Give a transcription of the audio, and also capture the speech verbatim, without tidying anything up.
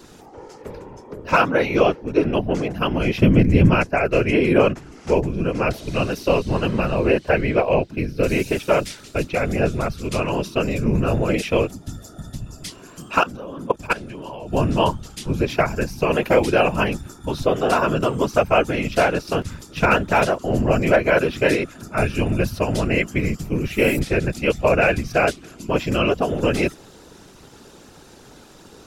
همرهیات بوده نهمین همایش ملی مطرحداری ایران با حضور مسئولان سازمان منابع طبیعی و آبخیزداری کشور و جمعی از مسئولان استانی رونمایی شد. همزمان با پنجم آبان ماه روز شهرستان کبودرآهنگ، استاندار همدان با سفر به این شهرستان چند طرح عمرانی و گردشگری از جمله سامانه بلیط فروشی اینترنتی قاره علی سعد، ماشین‌آلات عمرانی